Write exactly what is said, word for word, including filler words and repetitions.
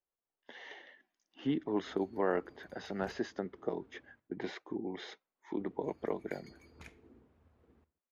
He also worked as an assistant coach with the school's football program.